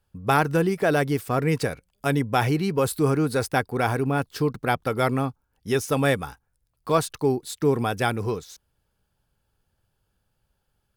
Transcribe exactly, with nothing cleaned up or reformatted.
बार्दलीका लागि फर्निचर अनि बाहिरी वस्तुहरू जस्ता कुराहरूमा छुट प्राप्त गर्न यस समयमा कस्टको स्टोरमा जानुहोस्।